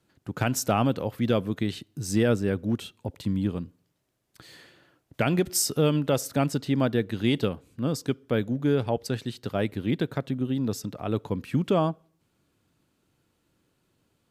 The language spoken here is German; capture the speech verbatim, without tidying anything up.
Du kannst damit auch wieder wirklich sehr, sehr gut optimieren. Dann gibt es ähm, das ganze Thema der Geräte. Ne, es gibt bei Google hauptsächlich drei Gerätekategorien. Das sind alle Computer,